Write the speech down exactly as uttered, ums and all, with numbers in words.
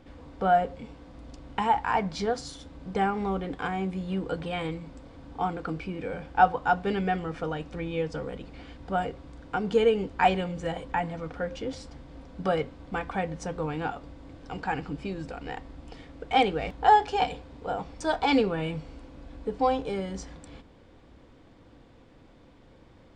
but I, I just downloaded IMVU again on the computer. I've, I've been a member for like three years already, but I'm getting items that I never purchased, but my credits are going up. I'm kind of confused on that. But anyway, okay, well, so anyway, the point is,